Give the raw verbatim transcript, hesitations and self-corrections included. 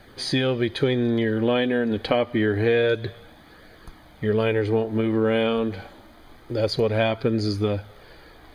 seal between your liner and the top of your head. Your liners won't move around. That's what happens, is the